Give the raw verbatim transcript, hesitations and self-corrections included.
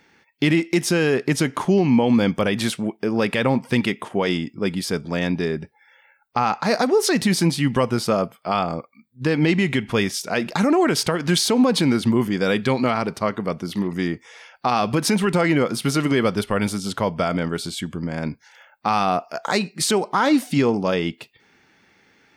It it's a it's a cool moment, but I just like I don't think it quite, like you said, landed. Uh, I, I will say, too, since you brought this up, uh, that may be a good place. I, I don't know where to start. There's so much in this movie that I don't know how to talk about this movie. Uh, but since we're talking about, specifically about this part, and since it's called Batman versus Superman, uh, I so I feel like